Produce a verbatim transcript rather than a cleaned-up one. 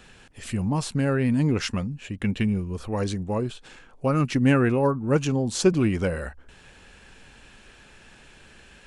"If you must marry an Englishman," she continued with rising voice, "why don't you marry Lord Reginald Sidley there?"